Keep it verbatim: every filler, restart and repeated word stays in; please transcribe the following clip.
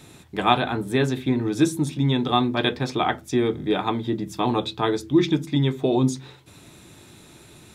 gerade an sehr, sehr vielen Resistance-Linien dran bei der Tesla-Aktie. Wir haben hier die zweihundert Tages Durchschnittslinie vor uns.